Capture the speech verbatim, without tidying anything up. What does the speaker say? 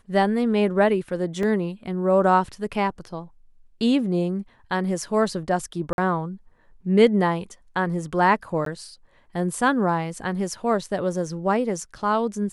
Then they made ready for the journey and rode off to the capital. Evening on his horse of dusky brown, midnight on his black horse, and sunrise on his horse that was as white as clouds and